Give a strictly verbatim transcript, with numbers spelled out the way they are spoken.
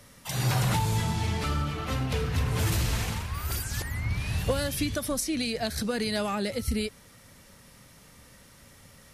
وفي تفاصيل أخبارنا وعلى إثر